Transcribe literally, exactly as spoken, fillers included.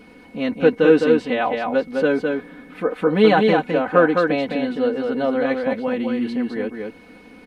and put those in cows. But so, so for, for me, I think uh, herd expansion is, a, is another excellent way to use embryo.